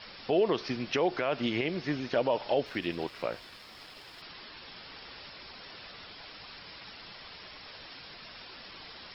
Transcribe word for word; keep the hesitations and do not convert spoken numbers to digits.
Bonus, diesen Joker, die heben sie sich aber auch auf für den Notfall.